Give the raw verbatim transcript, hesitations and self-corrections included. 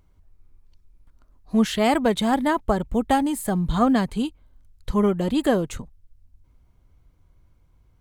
હું શેરબજારના પરપોટાની સંભાવનાથી થોડો ડરી ગયો છું.